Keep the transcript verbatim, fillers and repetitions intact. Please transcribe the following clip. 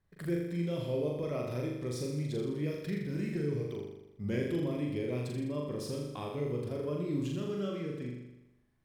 એક વ્યક્તિના હોવા પર આધારિત પ્રસંગની જરૂરિયાતથી ડરી ગયો હતો. મેં તો મારી ગેરહાજરીમાં પ્રસંગ આગળ વધારવાની યોજના બનાવી હતી.